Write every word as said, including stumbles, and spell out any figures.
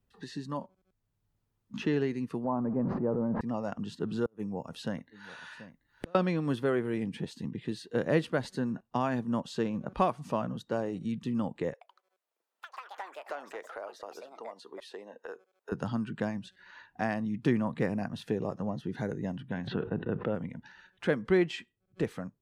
This is not cheerleading for one against the other or anything like that. I'm just observing what I've seen. What I've seen. Birmingham was very, very interesting because at Edgbaston, I have not seen, apart from finals day, you do not get don't get crowds like the, the ones that we've seen at, at, at the one hundred games, and you do not get an atmosphere like the ones we've had at the one hundred games at, at, at Birmingham. Trent Bridge, different.